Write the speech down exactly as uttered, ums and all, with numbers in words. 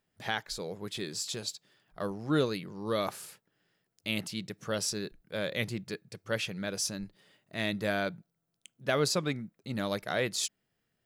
Paxil, which is just a really rough antidepressant, uh, anti-depression medicine. And uh, that was something, you know, like I had